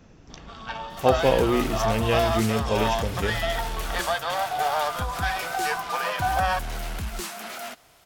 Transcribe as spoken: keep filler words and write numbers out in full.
How far away is Nanyang Junior College from here?